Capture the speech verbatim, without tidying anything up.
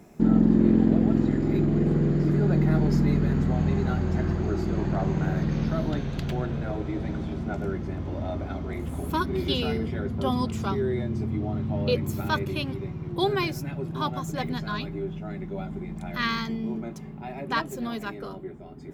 What is your takeaway from this? Do you feel that Campbell's statements, while maybe not intended, were still problematic and troubling, or no? Do you think it was just another example of outrage culture? Fuck you, Donald Trump. If you want to call it it's fucking almost half past eleven at night, like he was trying to go after the entire and movement. I, that's the noise I've got.